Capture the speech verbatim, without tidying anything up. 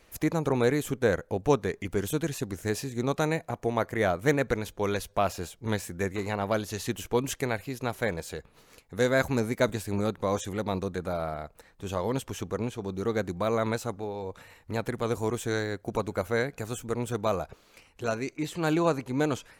Αυτή ήταν τρομερή σουτέρ. Οπότε οι περισσότερες επιθέσεις γινόταν από μακριά. Δεν έπαιρνες πολλές πάσες μέσα στην τέτοια για να βάλεις εσύ τους πόντους και να αρχίσεις να φαίνεσαι. Βέβαια, έχουμε δει κάποια στιγμιότυπα όσοι βλέπαν τότε τα... τους αγώνες που σου περνούσε ο Ποντιρόγκα την μπάλα μέσα από μια τρύπα, δεν χωρούσε κούπα του καφέ και αυτό σου περνούσε μπάλα. Δηλαδή, ήσουν λίγο αδικημένος.